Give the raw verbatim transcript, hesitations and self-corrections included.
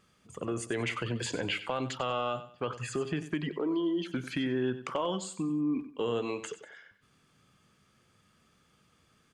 ist alles dementsprechend ein bisschen entspannter. Ich mache nicht so viel für die Uni, ich bin viel draußen und